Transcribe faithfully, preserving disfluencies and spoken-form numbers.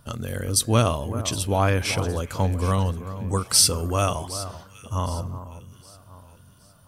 on there as well, which is why a show like Homegrown works so well. Um,